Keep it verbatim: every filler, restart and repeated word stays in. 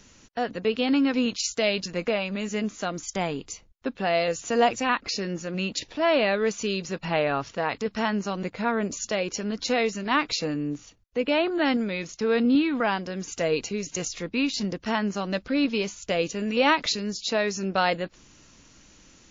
At the beginning of each stage the game is in some state. The players select actions and each player receives a payoff that depends on the current state and the chosen actions. The game then moves to a new random state whose distribution depends on the previous state and the actions chosen by the